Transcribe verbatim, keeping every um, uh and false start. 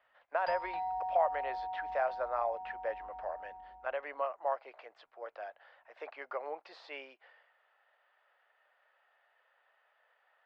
Not every apartment is a two thousand dollar two-bedroom apartment. Not every market can support that. I think you're going to see